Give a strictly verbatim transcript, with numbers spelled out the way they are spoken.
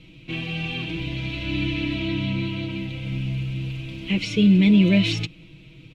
I've seen many rifts.